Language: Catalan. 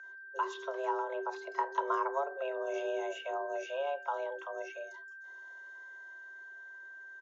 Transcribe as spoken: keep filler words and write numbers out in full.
Va estudiar a la Universitat de Marburg biologia, geologia i paleontologia.